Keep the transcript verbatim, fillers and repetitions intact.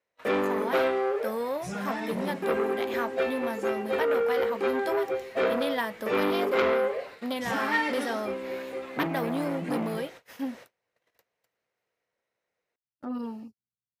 Có ấy. Tớ học tiếng Nhật từ hồi đại học nhưng mà giờ mới bắt đầu quay lại học nghiêm túc ấy, thế nên là tớ quên hết rồi. Nên là bây giờ bắt đầu như người mới. Ừ.